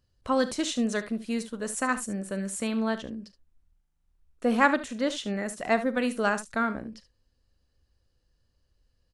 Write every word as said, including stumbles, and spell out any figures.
Politicians are confused with assassins in the same legend. They have a tradition as to everybody's last garment.